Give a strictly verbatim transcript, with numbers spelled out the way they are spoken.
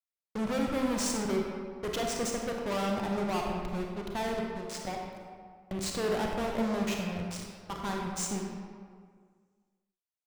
When Gwynplaine was seated, the justice of the quorum and the wapentake retired a few steps, and stood upright and motionless behind the seat.